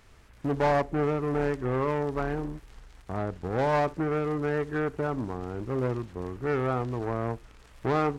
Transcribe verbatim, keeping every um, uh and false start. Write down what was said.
You bought me a little nigger, oh then. I bought me a little nigger to mind a little booger on the well. When